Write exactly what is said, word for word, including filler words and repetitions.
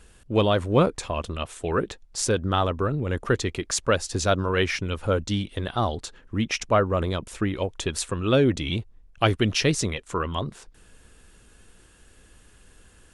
"Well, I've worked hard enough for it," said Malibran when a critic expressed his admiration of her D in alt, reached by running up three octaves from low D. "I've been chasing it for a month."